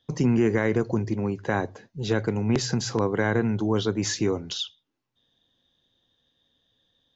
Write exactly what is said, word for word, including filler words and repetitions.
No tingué gaire continuïtat, ja que només se'n celebraren dues edicions.